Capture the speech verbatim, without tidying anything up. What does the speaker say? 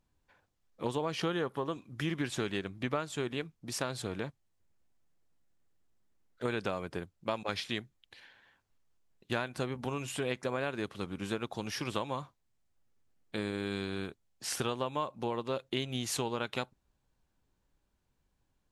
O zaman şöyle yapalım. Bir bir söyleyelim. Bir ben söyleyeyim, bir sen söyle. Öyle devam edelim. Ben başlayayım. Yani tabii bunun üstüne eklemeler de yapılabilir. Üzerine konuşuruz ama eee, sıralama bu arada en iyisi olarak